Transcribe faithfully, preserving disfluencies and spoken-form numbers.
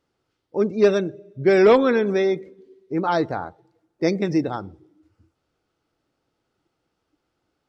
und Ihren gelungenen Weg im Alltag. Denken Sie dran.